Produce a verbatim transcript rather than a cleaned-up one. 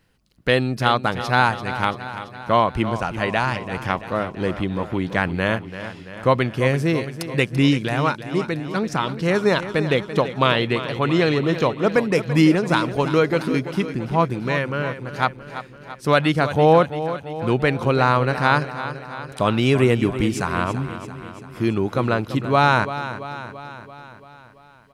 เป็นชาวต่างชาตินะครับก็พิมพ์ภาษาไทยได้นะครับก็เลยพิมพ์มาคุยกันนะก็เป็นเคสที่เด็กดีอีกแล้วอ่ะนี่เป็นทั้งสามเคสเนี่ยเป็นเด็กจบใหม่เด็กคนนี้ยังเรียนไม่จบแล้วเป็นเด็กดีทั้งสามคนด้วยก็คือคิดถึงพ่อถึงแม่มากนะครับสวัสดีค่ะโค้ชหนูเป็นคนลาวนะคะตอนนี้เรียนอยู่ปีสามคือหนูกำลังคิดว่า